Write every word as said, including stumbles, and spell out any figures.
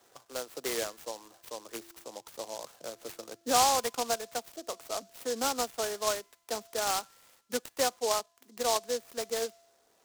Men så det är en sån, sån risk som också har eh, försvunnit. Ja, och det kom väldigt plötsligt också. Kina annars har ju varit ganska duktiga på att gradvis lägga ut